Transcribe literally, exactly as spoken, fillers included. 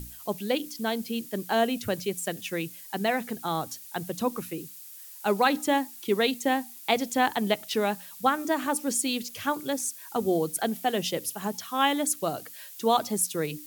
of late nineteenth and early twentieth century American art and photography. A writer, curator, editor, and lecturer, Wanda has received countless awards and fellowships for her tireless work to art history